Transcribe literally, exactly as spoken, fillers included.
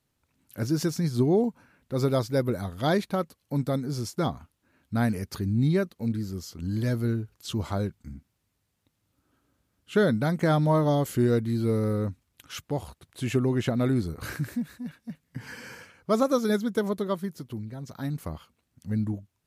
Es ist jetzt nicht so, dass er das Level erreicht hat und dann ist es da. Nein, er trainiert, um dieses Level zu halten. Schön, danke Herr Meurer für diese sportpsychologische Analyse. Was hat das denn jetzt mit der Fotografie zu tun? Ganz einfach. Wenn du